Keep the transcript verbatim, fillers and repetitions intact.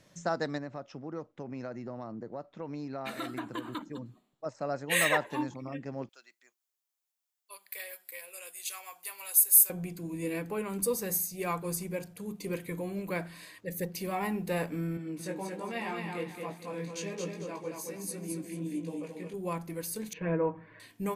Estate me ne faccio pure ottomila di domande, quattromila e l'introduzione. Basta la seconda parte, ne sono anche molto di più. Ok, ok, allora diciamo abbiamo la stessa abitudine. Poi non so se sia così per tutti, perché comunque effettivamente, mh, secondo me anche il fatto che il cielo ti dà quel senso di infinito, perché tu guardi verso il cielo, non